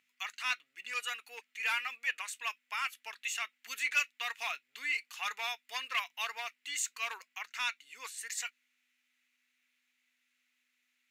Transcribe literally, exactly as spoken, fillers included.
अर्थात् विनियोजनको तिरानब्बे दशमलव पाँच प्रतिशत पुँजीगत तर्फ दुई खर्ब पन्ध्र अर्ब तीस करोड अर्थात् यो शीर्षक